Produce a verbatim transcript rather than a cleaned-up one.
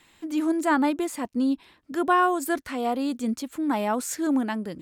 दिहुनजानाय बेसादनि गोबाव जोरथायारि दिन्थिफुंनायाव सोमोनांदों!